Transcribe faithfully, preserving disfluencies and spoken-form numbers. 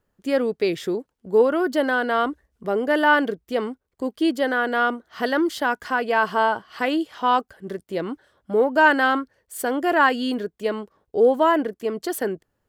नृत्यरूपेषु गोरो जनानां वङ्गला नृत्यं, कुकी जनानां हलम् शाखायाः है हाक् नृत्यं, मोगानां संगरायी नृत्यं, ओवा नृत्यं च सन्ति।